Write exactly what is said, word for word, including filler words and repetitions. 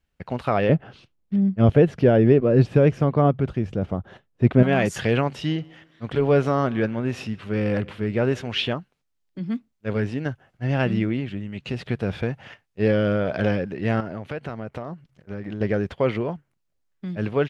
Ça contrariait. Mm. Et en fait, ce qui est arrivé, bah, c'est vrai que c'est encore un peu triste la fin. C'est que ma mère est Mince. très gentille. Donc le voisin lui a demandé s'il pouvait, elle pouvait garder son chien, Mhm. la voisine. Ma mère a dit Mm. oui. Je lui ai dit mais qu'est-ce que t'as fait? Et, euh, elle a- et un- en fait, un matin, elle a, elle l'a gardé trois jours. Mm. Elle vole